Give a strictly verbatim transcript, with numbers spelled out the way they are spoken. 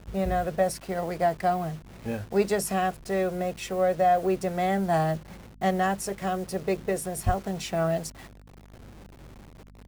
you know, the best cure we got going. Yeah. We just have to make sure that we demand that and not succumb to big business health insurance.